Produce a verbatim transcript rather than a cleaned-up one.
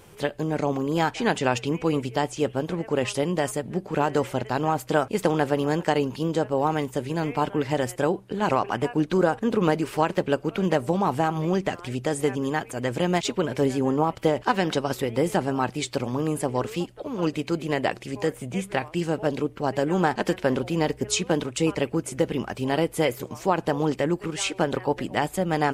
în România și în același timp o invitație pentru bucureșteni de a se bucura de oferta noastră. Este un eveniment care împinge pe oameni să vină în Parcul Herăstrău la Roaba de Cultură, într-un mediu foarte plăcut unde vom avea multe activități de dimineața de vreme și până târziu noapte. Avem ceva suedezi, avem artiști români, însă vor fi o multitudine de activități distractive pentru toată lumea, atât pentru tineri cât și pentru cei trecuți de prima tinerețe. Sunt foarte multe lucruri și pentru copii de asemenea.